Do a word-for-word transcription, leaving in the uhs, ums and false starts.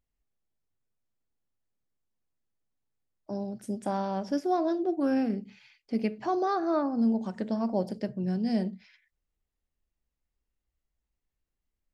어, 진짜 소소한 행복을 되게 폄하하는 것 같기도 하고 어쨌든 보면은